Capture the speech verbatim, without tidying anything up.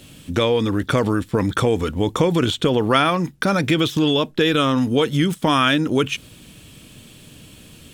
go in the recovery from COVID. Well, COVID is still around. Kind of give us a little update on what you find, which